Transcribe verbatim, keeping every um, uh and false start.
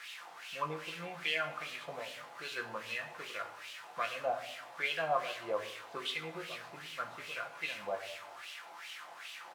मणिपुरनि बे आंखालनि समाव गोजोन मोननाया गोब्राब मानोना बे दाङाबाजियाव जौसेनिबो बांसिन मानसिफोरा थैलांबाय।